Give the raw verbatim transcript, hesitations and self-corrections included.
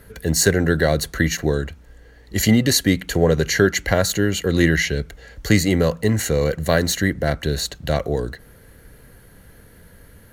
and sit under God's preached word. If you need to speak to one of the church pastors or leadership, please email info at vine street baptist dot org.